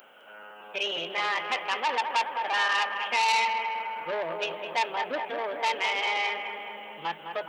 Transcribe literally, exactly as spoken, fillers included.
Srinath Kamal पत्राक्ष Govind Madhusudan